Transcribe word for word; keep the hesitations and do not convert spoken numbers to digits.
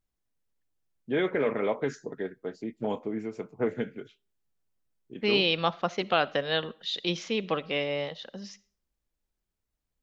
Yo digo que los relojes, porque pues sí, como tú dices, se puede vender. ¿Y Sí, tú? más fácil para tener. Y sí, porque yo-